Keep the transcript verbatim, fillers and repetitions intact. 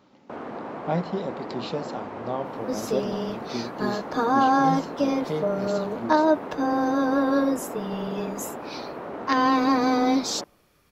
I T applications are now provided on a pocket full of posies. I